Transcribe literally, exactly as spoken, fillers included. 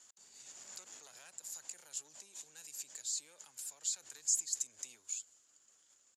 Tot plegat fa que resulti una edificació amb força trets distintius.